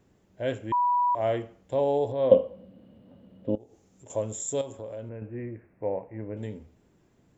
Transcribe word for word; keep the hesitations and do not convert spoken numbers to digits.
As I told her to conserve her energy for evening.